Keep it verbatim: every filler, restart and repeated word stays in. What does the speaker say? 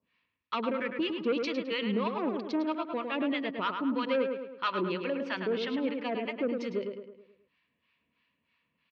அவரோட டீம் ஜெயிச்சதுக்கு நோவா உற்சாகமா கொண்டாடினதை பார்க்கும் போதே அவர் எவ்வளவு சந்தோஷமா இருக்காருன்னு தெரிஞ்சது.